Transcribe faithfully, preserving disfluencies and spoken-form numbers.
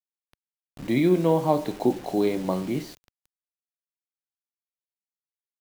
Do you know how to cook Kueh Manggis?